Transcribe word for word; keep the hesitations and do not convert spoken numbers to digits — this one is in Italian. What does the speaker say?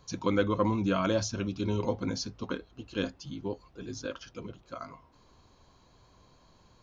Seconda guerra mondiale, ha servito in Europa nel settore ricreativo dell'esercito americano.